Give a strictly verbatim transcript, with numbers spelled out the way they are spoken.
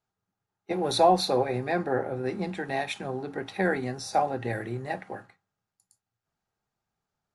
It was also a member of the International Libertarian Solidarity Network.